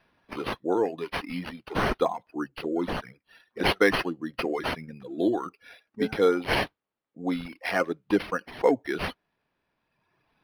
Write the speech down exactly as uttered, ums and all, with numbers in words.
this world, it's easy to stop rejoicing, especially rejoicing in the Lord, because we have a different focus